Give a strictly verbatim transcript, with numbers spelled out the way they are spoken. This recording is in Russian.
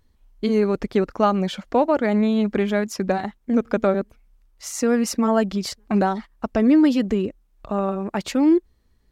И вот такие вот главные шеф-повары, они приезжают сюда и вот готовят. Все весьма логично. Да. А помимо еды, о чем